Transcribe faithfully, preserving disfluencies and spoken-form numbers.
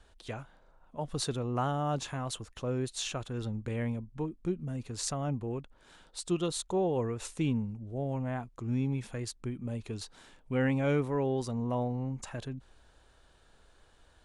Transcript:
Yeah, opposite a large house with closed shutters and bearing a boot bootmaker's signboard, stood a score of thin, worn-out, gloomy-faced bootmakers, wearing overalls and long, tattered